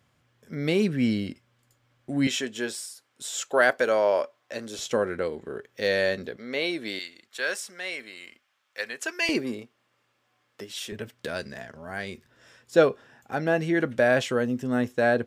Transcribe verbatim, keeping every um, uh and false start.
maybe we should just scrap it all and just start it over. And maybe, just maybe, and it's a maybe, they should have done that, right? So I'm not here to bash or anything like that,